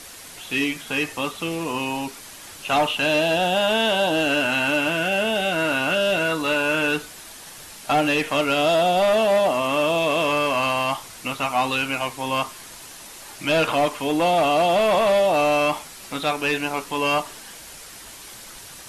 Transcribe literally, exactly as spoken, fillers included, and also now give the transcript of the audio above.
פסיק פסוק שלשלס הנפרה נוסח א' מרחק כפולה מרחק כפולה נוסח ב' מרחק כפולה